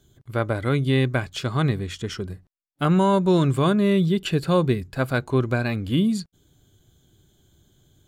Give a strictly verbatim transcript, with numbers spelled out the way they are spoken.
و برای بچه ها نوشته شده. اما به عنوان یک کتاب تفکر برانگیز